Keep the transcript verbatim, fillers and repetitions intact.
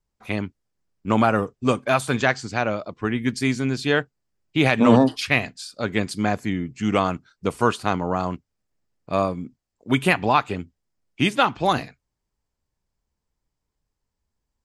him. No matter, look, Austin Jackson's had a, a pretty good season this year. He had no mm-hmm. chance against Matthew Judon the first time around. Um, we can't block him. He's not playing.